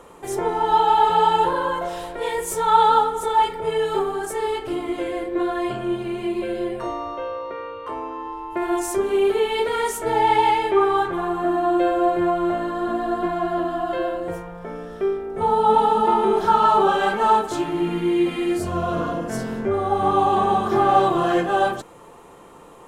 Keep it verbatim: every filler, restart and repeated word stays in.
It sounds like music in my ear, the sweetest name on earth. Oh, how I love Jesus. Oh, how I love Jesus.